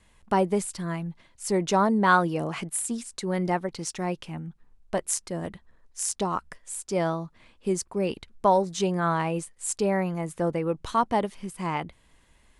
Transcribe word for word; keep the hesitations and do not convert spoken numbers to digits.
By this time, Sir John Malyoe had ceased to endeavour to strike him, but stood, stock still, his great bulging eyes staring as though they would pop out of his head.